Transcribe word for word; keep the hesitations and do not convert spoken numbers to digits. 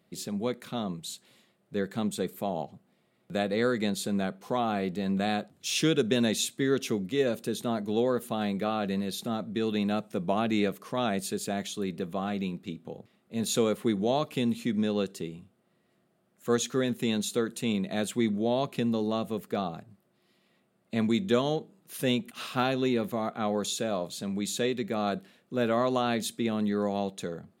And what comes? There comes a fall. That arrogance and that pride and that should have been a spiritual gift is not glorifying God, and it's not building up the body of Christ. It's actually dividing people. And so if we walk in humility, First Corinthians thirteen, as we walk in the love of God, and we don't think highly of our, ourselves, and we say to God, let our lives be on your altar.